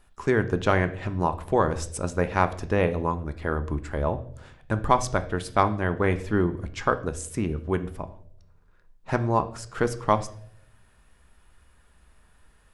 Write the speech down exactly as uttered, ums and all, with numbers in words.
cleared the giant hemlock forests as they have today along the Caribou Trail, and prospectors found their way through a chartless sea of windfall. Hemlocks crisscrossed